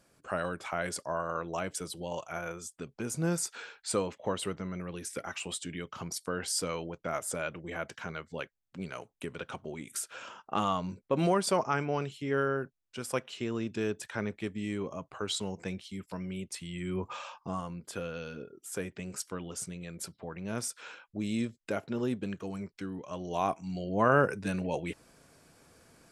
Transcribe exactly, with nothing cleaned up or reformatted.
prioritize our lives as well as the business. So of course, rhythm and release, the actual studio comes first. So with that said, we had to kind of like, you know, give it a couple weeks. Um, but more so I'm on here just like Kaylee did to kind of give you a personal thank you from me to you, um, to say thanks for listening and supporting us. We've definitely been going through a lot more than what we